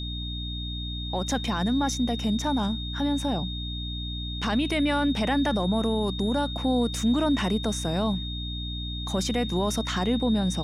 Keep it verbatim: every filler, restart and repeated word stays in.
어차피 아는 맛인데 괜찮아 하면서요. 밤이 되면 베란다 너머로 노랗고 둥그런 달이 떴어요. 거실에 누워서 달을 보면서